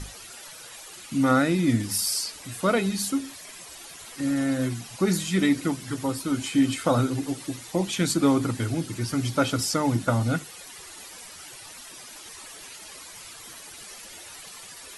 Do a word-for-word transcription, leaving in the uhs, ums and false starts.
Mas, fora isso, é, coisas de direito que eu, que eu posso te, te falar. O- o- Qual que tinha sido a outra pergunta? Questão de taxação e tal, né?